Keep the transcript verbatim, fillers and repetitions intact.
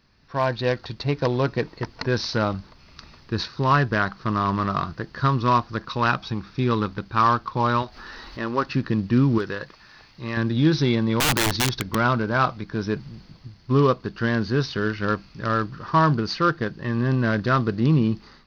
project to take a look at, at this uh, this flyback phenomena that comes off the collapsing field of the power coil and what you can do with it. And usually in the old days you used to ground it out because it blew up the transistors or, or harmed the circuit. And then uh, John Bedini